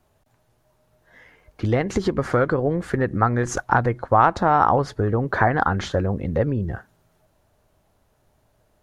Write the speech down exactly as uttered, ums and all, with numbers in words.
Die ländliche Bevölkerung findet mangels adäquater Ausbildung keine Anstellung in der Mine.